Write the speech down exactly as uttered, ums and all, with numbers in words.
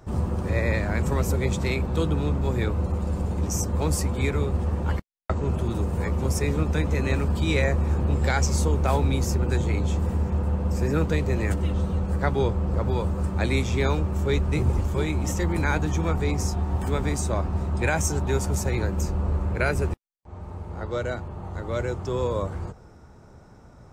É, a informação que a gente tem é que todo mundo morreu. Eles conseguiram acabar com tudo. É que vocês não estão entendendo o que é um caça soltar um míssil em cima da gente. Vocês não estão entendendo. Acabou, acabou. A legião foi, de, foi exterminada de uma vez, de uma vez só. Graças a Deus que eu saí antes. Graças a Deus. Agora, agora eu tô...